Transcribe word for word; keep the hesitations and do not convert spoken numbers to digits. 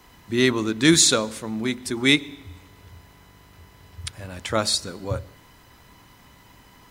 be able to do so from week to week. And I trust that what